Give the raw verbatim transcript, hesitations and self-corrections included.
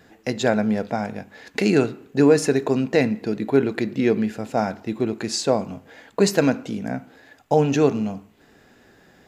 è già la mia paga, che io devo essere contento di quello che Dio mi fa fare, di quello che sono. Questa mattina ho un giorno